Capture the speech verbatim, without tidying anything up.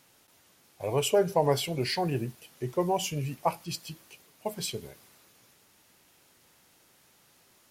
Elle reçoit une formation de chant lyrique et commence une vie artistique professionnelle.